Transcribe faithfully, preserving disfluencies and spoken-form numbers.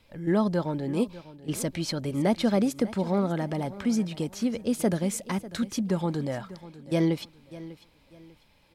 Lors de randonnées, il s'appuie sur des naturalistes pour rendre la balade plus éducative et s'adresse à tout type de randonneurs. Yann Lefy.